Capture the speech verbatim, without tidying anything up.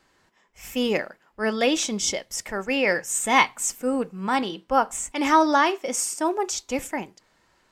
Fear, relationships, career, sex, food, money, books, and how life is so much different.